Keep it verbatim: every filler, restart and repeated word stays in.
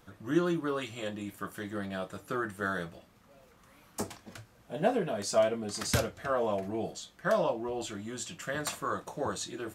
Really, really handy for figuring out the third variable. Another nice item is a set of parallel rules. Parallel rules are used to transfer a course either